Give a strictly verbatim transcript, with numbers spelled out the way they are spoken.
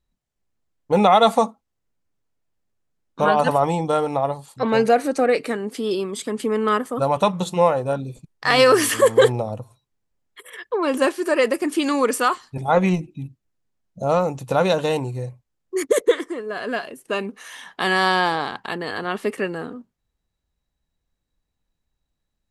من عرفة. امال طلع ظرف تبع مين بقى من عرفة في امال المكان؟ ظرف طارق كان فيه ايه؟ مش كان فيه منة عارفة؟ ده مطب صناعي ده اللي ايوه. فيه من عرفة. امال ظرف طارق ده كان فيه نور صح؟ تلعبي. اه انت بتلعبي اغاني كده. لا لا استنى. انا انا انا على فكرة انا